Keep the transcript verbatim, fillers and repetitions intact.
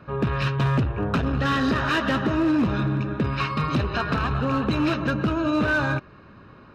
అందాల ఆడబొమ్మ ఎంత బాగుంది ముద్దు గుమ్మ